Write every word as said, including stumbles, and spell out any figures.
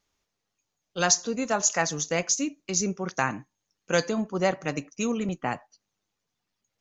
L'estudi dels casos d'èxit és important, però té un poder predictiu limitat.